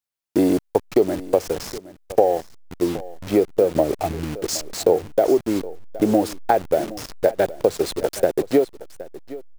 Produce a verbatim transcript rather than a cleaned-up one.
the procurement process for the geothermal amines. So that would be the most advanced that that process would have started.